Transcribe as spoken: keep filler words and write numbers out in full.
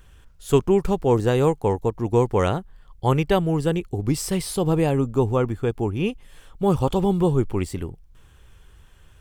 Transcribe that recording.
চতুৰ্থ পৰ্যায়ৰ কৰ্কট ৰোগৰ পৰা অনিতা মূৰজানি অবিশ্বাস্যভাৱে আৰোগ্য হোৱাৰ বিষয়ে পঢ়ি মই হতভম্ব হৈ পৰিছিলোঁ।